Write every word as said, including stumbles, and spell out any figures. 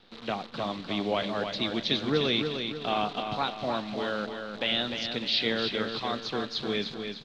dot com B Y R T, which is really uh, a platform where bands can share their concerts with